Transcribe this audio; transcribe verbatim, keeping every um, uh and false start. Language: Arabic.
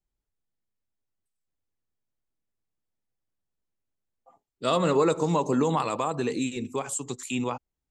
اه، ما انا بقول لك هم كلهم على بعض لاقيين في واحد صوته تخين، واحد